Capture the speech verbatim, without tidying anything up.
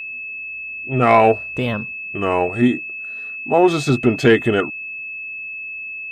No. Damn. No, he... Moses has been taking it